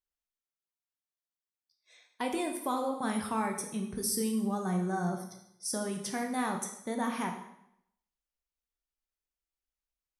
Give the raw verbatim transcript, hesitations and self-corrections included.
I didn't follow my heart in pursuing what I loved, so it turned out that I had